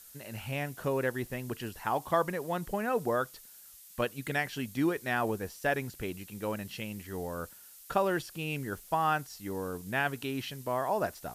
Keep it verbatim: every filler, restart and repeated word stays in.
and hand code everything, which is how Carbonate one point oh worked, but you can actually do it now with a settings page. You can go in and change your color scheme, your fonts, your navigation bar, all that stuff.